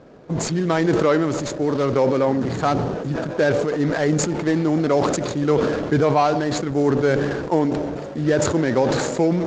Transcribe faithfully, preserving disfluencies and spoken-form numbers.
Ziel meiner Träume, was die Sportart anbelangt. Ich durfte im Einzel gewinnen, hundertachtzig Kilo, bin da Weltmeister geworden und jetzt komme ich gerade vom